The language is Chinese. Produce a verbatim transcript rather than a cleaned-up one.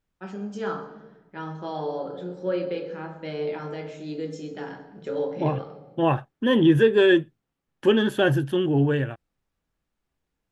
花生酱，然后就喝一杯咖啡，然后再吃一个鸡蛋就 OK 哇了。哇，那你这个不能算是中国味了。